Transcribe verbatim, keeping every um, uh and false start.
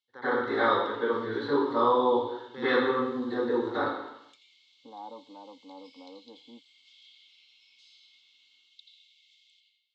estar retirado, pero me hubiese gustado verlo en el Mundial debutar. Claro, claro, claro, claro que sí.